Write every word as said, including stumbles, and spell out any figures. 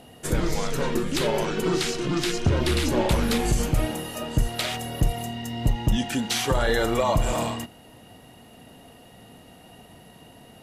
You can try a lot.